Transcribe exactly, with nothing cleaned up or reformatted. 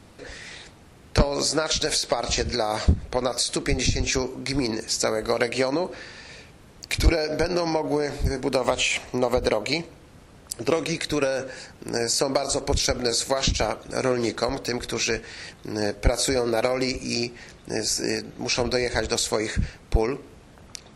To znaczne wsparcie dla ponad stu pięćdziesięciu gmin z całego regionu, które będą mogły wybudować nowe drogi. Drogi, które są bardzo potrzebne zwłaszcza rolnikom, tym, którzy pracują na roli i muszą dojechać do swoich pól.